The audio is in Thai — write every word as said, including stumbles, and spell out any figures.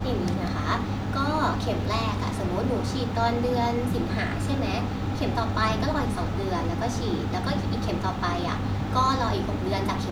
อย่างนี้นะคะก็เข็มแรกอะสมมติหนูฉีดตอนเดือนสิงหาใช่ไหมเข็มต่อไปก็รออีกสองเดือนแล้วก็ฉีดแล้วก็อีกเข็มต่อไปอะก็รออีกหกเดือนจาก